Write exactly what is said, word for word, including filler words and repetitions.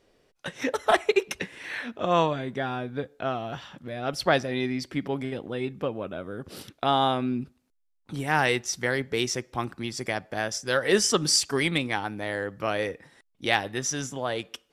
Like, oh my god, uh, man, I'm surprised any of these people get laid, but whatever. Um, yeah, it's very basic punk music at best. There is some screaming on there, but yeah, this is like